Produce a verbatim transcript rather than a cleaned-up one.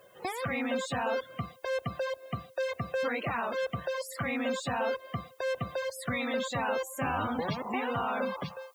scream and shout, break out, scream and shout, scream and shout, sound the alarm.